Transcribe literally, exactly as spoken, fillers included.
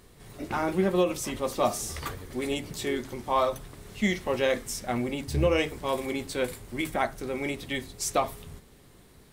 And we have a lot of C plus plus. We need to compile huge projects, and we need to not only compile them, we need to refactor them, we need to do stuff